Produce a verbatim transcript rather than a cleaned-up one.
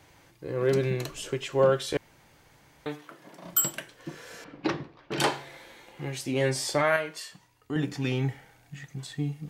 The ribbon switch works. Here's the inside, really clean, as you can see.